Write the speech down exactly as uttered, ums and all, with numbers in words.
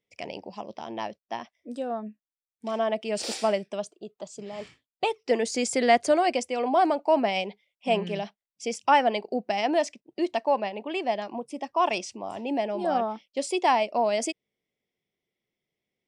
mitkä niin kuin halutaan näyttää. Joo. Mä oon ainakin joskus valitettavasti itse silleen pettynyt siis silleen, että se on oikeasti ollut maailman komein henkilö. Mm. Siis aivan niin kuin upea ja myöskin yhtä komea niin kuin livenä, mutta sitä karismaa nimenomaan, Joo. jos sitä ei ole. Ja sit